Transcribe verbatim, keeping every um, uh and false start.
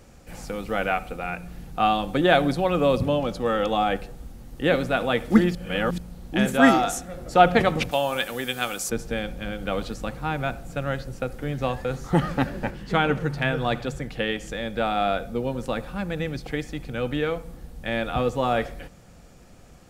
So it was right after that. Um, but yeah, it was one of those moments where like, yeah, it was that like freeze mayor. And uh, so I pick up the phone, and we didn't have an assistant, and I was just like, hi, Matt, Generation Seth Green's office, trying to pretend like just in case. And uh, the woman was like, hi, my name is Tracy Canobio. And I was like,